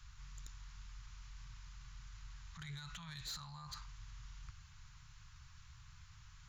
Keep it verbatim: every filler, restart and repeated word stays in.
приготовить салат.